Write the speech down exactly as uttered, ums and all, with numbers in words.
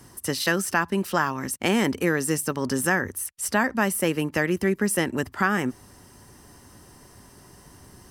to show-stopping flowers and irresistible desserts. Start by saving thirty-three percent with Prime.